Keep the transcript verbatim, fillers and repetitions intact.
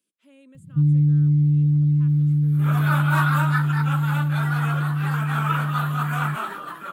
Hey, Miss Nofziger, we have a package for you.